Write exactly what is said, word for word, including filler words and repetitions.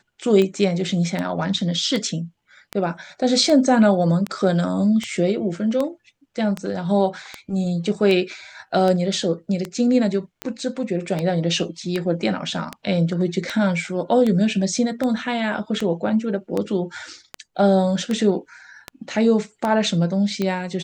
做一件就是你想要完成的事情，对吧？但是现在呢，我们可能学五分钟这样子，然后你就会，呃，你的手、你的精力呢就不知不觉的转移到你的手机或者电脑上，哎，你就会去看说，哦，有没有什么新的动态呀，或是我关注的博主，嗯，是不是有他又发了什么东西呀？就是。